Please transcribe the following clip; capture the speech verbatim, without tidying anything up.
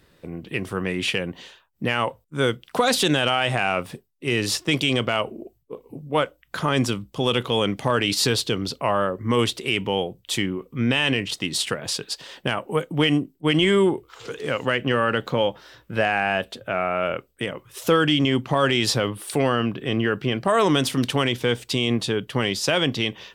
and information. Now, the question that I have is thinking about what kinds of political and party systems are most able to manage these stresses. Now, when when you, you know, write in your article that uh, you know thirty new parties have formed in European parliaments from twenty fifteen to twenty seventeen,